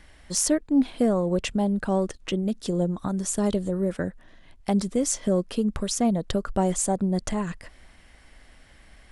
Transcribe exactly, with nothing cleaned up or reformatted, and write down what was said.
a certain hill which men called Janiculum on the side of the river, and this hill King Porsenna took by a sudden attack.